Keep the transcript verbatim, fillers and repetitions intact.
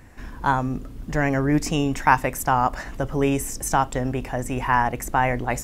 Um, during a routine traffic stop, the police stopped him because he had expired license